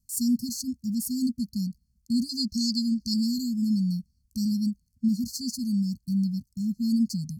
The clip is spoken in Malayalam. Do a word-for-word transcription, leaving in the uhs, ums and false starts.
സംഘർഷം അവസാനിപ്പിക്കാൻ ഇരുവിഭാഗവും തയ്യാറാകണമെന്ന് തലവൻ, മഹർഷീശ്വരന്മാർ എന്നിവർ ആഹ്വാനം ചെയ്തു.